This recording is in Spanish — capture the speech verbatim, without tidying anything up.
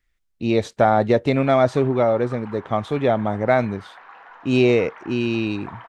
y está, ya tiene una base de jugadores de, de console ya más grandes. Y, eh, y